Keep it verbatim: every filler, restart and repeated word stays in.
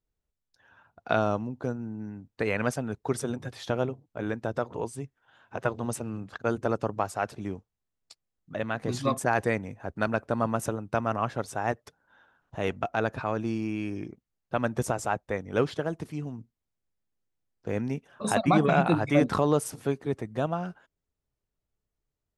آه ممكن ت- يعني مثلا الكورس اللي انت هتشتغله اللي انت هتاخده قصدي، هتاخده مثلا في خلال ثلاث اربع ساعات في اليوم، بقى معاك عشرين بالظبط. ساعة تاني، هتنام لك تمن مثلا تمن عشر ساعات، هيبقى لك حوالي تمن تسع ساعات تاني لو اشتغلت فيهم. فاهمني؟ بص انا هتيجي معاك في بقى الحته دي هتيجي جامد. تخلص فكرة الجامعة،